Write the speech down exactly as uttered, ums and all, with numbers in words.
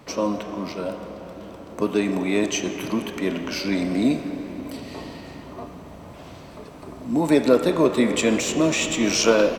W początku, że podejmujecie trud pielgrzymi. Mówię dlatego o tej wdzięczności, że